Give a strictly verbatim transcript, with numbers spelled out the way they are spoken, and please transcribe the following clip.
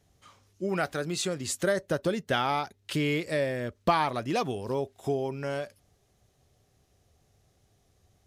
Una trasmissione di stretta attualità che eh, parla di lavoro con